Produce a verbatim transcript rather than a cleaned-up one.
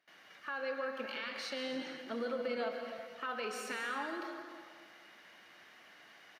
how they work in action, a little bit of how they sound.